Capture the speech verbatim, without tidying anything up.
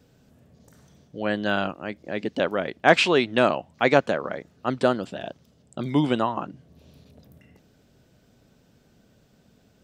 when uh, I, I get that right. Actually, no. I got that right. I'm done with that. I'm moving on.